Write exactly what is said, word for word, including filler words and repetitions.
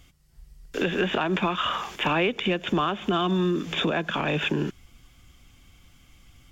Es ist einfach Zeit, jetzt Maßnahmen zu ergreifen.